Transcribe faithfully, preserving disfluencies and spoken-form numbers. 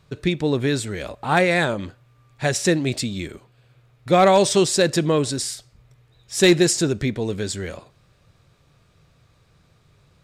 the people of Israel, I am, has sent me to you. God also said to Moses, say this to the people of Israel.